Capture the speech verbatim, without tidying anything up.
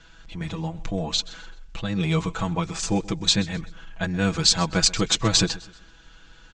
He made a long pause, plainly overcome by the thought that was in him, and nervous how best to express it.